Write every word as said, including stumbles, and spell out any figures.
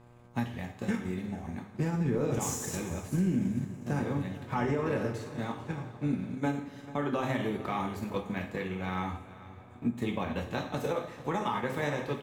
Herlighet, det blir i morgen, ja. Ja, det gjør det. Det, mm, det er jo helg allerede. Ja. Mm, men har du da hele uka liksom gått med til, uh, til bare dette? Altså, hvordan er det? For jeg vet at